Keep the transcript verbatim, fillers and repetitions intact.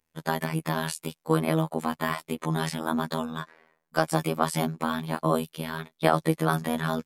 taita hitaasti kuin elokuvatähti punaisella matolla, katsahti vasempaan ja oikeaan ja otti tilanteen haltuun.